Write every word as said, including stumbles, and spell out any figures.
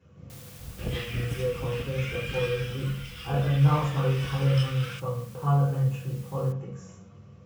Media conference the following week, I announced my retirement from parliamentary politics.